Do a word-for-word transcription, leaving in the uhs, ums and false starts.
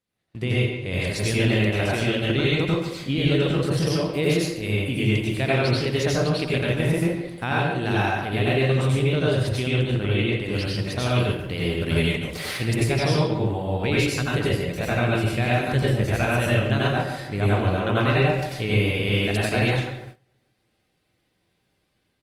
de eh, gestión de declaración del proyecto, y el otro proceso es eh, identificar a los interesados que pertenecen al área de conocimiento de gestión del proyecto, de los interesados del proyecto. En este caso, como veis, antes de empezar a planificar, antes de empezar a hacer nada, digamos de alguna manera, eh, las tareas